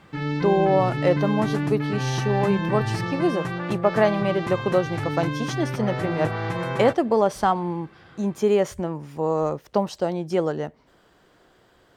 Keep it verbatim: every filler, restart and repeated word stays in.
то это может быть еще и творческий вызов. И, по крайней мере, для художников античности, например, это было самым интересным в, в том, что они делали.